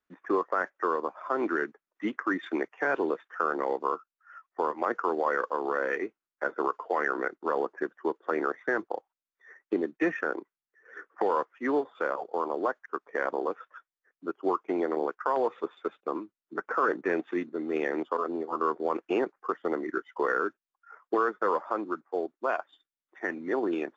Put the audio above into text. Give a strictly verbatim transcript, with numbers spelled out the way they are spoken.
to a factor of one hundred decrease in the catalyst turnover for a microwire array as a requirement relative to a planar sample. In addition, for a fuel cell or an electrocatalyst that's working in an electrolysis system, the current density demands are in the order of one amp per centimeter squared, whereas they're one hundred fold less, ten milliamps